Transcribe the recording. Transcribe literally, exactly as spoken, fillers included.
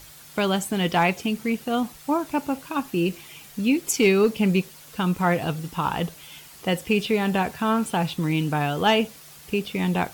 For less than a dive tank refill or a cup of coffee, you too can become part of the pod. That's patreon.com slash marinebiolife, patreon.com